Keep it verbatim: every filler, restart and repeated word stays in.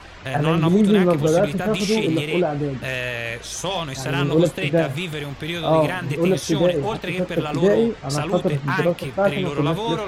Eh, non hanno avuto neanche possibilità di scegliere, eh, sono e saranno costretti a vivere un periodo di grande tensione, oltre che per la loro salute, anche per il loro lavoro.